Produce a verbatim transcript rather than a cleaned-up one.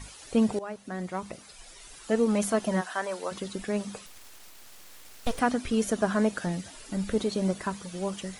Think white man drop it. Little Missa can have honey water to drink. I cut a piece of the honeycomb and put it in the cup of water.